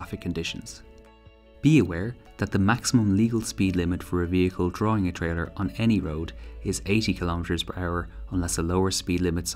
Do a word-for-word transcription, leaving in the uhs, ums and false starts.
traffic conditions. Be aware that the maximum legal speed limit for a vehicle drawing a trailer on any road is eighty kilometers per hour unless a lower speed limit